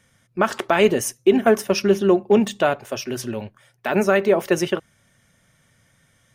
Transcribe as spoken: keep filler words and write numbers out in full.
Macht beides, Inhaltsverschlüsselung und Datenverschlüsselung. Dann seid ihr auf der sicheren